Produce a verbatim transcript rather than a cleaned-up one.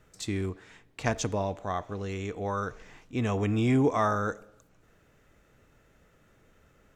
to catch a ball properly, or, you know, when you are